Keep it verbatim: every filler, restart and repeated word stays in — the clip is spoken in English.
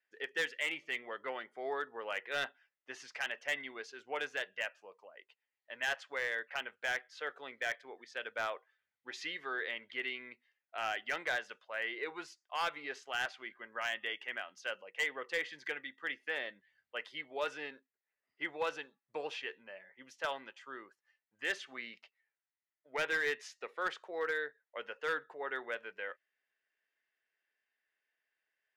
If there's anything where going forward, we're like, uh, this is kind of tenuous, is what does that depth look like? And that's where kind of back circling back to what we said about receiver and getting uh, young guys to play. It was obvious last week when Ryan Day came out and said, like, hey, rotation's going to be pretty thin. Like, he wasn't he wasn't bullshitting there. He was telling the truth. This week, whether it's the first quarter or the third quarter, whether they're